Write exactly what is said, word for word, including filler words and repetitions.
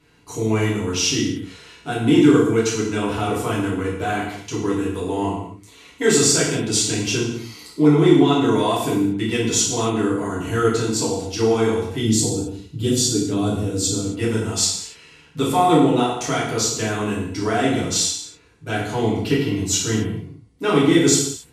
coin or sheep, uh, neither of which would know how to find their way back to where they belong. Here's a second distinction. When we wander off and begin to squander our inheritance, all the joy, all the peace, all the gifts that God has uh, given us, the Father will not track us down and drag us back home kicking and screaming. No, he gave us